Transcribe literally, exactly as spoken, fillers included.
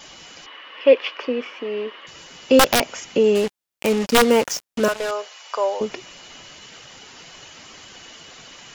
H T C, A X A, and Dumex Mamil Gold.